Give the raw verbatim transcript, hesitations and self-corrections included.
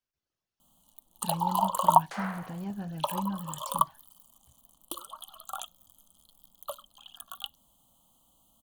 trayendo información detallada del Reino de la China.